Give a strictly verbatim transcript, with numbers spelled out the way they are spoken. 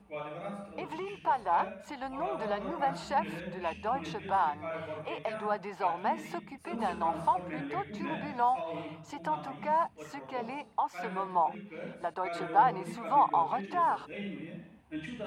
Evelyn Palla, c'est le nom de la nouvelle chef de la Deutsche Bahn et elle doit désormais s'occuper d'un enfant plutôt turbulent. C'est en tout cas ce qu'elle est en ce moment. La Deutsche Bahn est souvent en retard.